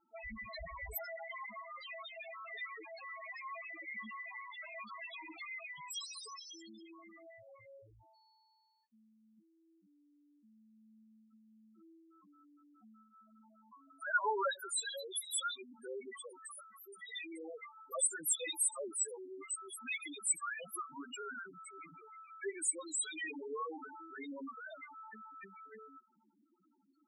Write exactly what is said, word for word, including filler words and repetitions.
Western States wholesale is making its triumphant return to the biggest one city in the world and green on the map.